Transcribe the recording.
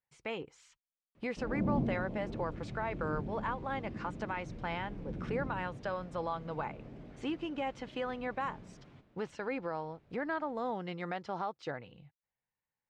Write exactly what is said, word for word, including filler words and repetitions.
space. Your cerebral therapist or prescriber will outline a customized plan with clear milestones along the way, so you can get to feeling your best. With Cerebral, you're not alone in your mental health journey.